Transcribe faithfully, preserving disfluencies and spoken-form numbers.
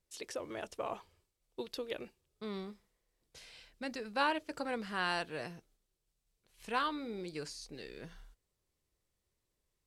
liksom, med att vara otrogen. Mm. Men du, varför kommer de här fram just nu?